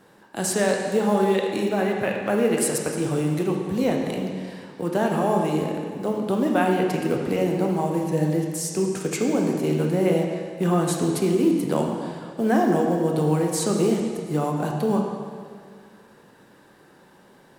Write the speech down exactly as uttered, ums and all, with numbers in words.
Alltså, vi har ju, i varje, varje riksdagsparti har ju en gruppledning. Och där har vi, de, de är väljer till gruppledning, de har vi ett väldigt stort förtroende till. Och det är, vi har en stor tillit till dem. Och när någon mår dåligt så vet jag att då